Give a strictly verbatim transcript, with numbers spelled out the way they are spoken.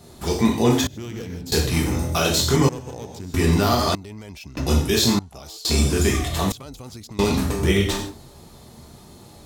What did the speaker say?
Gruppen und Bürgerinitiativen. Als Kümmerer sind wir nah an den Menschen und wissen, was sie bewegt. Am zweiundzwanzigsten neunten wählt